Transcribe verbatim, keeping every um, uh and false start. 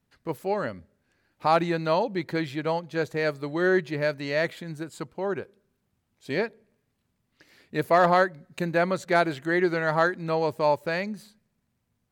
before Him. How do you know? Because you don't just have the words, you have the actions that support it. See it? If our heart condemneth, God is greater than our heart and knoweth all things.